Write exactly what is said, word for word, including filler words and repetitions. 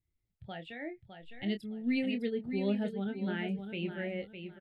pleasure, pleasure, and it's really, really cool. It has one of my favorite, favorite